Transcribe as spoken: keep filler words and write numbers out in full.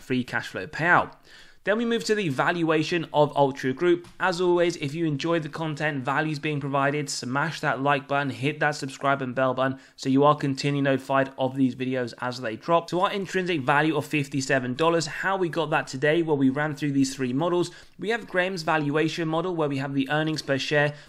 free cash flow payout. Then we move to the valuation of Altria Group. As always, if you enjoy the content, values being provided, smash that like button, hit that subscribe and bell button so you are continually notified of these videos as they drop. So our intrinsic value of fifty-seven dollars, how we got that today? Well, we ran through these three models. We have Graham's valuation model where we have the earnings per share